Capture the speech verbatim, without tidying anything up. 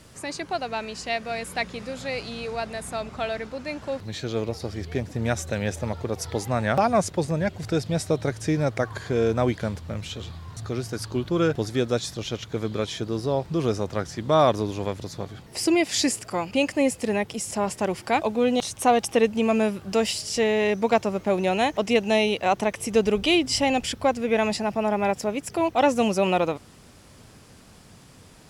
W sensie podoba mi się, bo jest taki duży i ładne są kolory budynków. Myślę, że Wrocław jest pięknym miastem, jestem akurat z Poznania. Dla nas poznaniaków to jest miasto atrakcyjne tak na weekend, powiem szczerze. Skorzystać z kultury, pozwiedzać troszeczkę, wybrać się do zoo. Dużo jest atrakcji, bardzo dużo we Wrocławiu. W sumie wszystko. Piękny jest rynek i cała Starówka. Ogólnie całe cztery dni mamy dość bogato wypełnione. Od jednej atrakcji do drugiej. Dzisiaj na przykład wybieramy się na Panoramę Racławicką oraz do Muzeum Narodowego.